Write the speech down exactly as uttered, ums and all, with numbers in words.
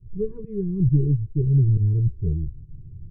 Gravity around here is the same as in Atom City.